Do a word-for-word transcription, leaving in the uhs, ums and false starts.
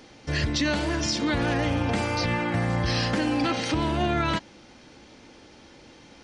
just right. And before I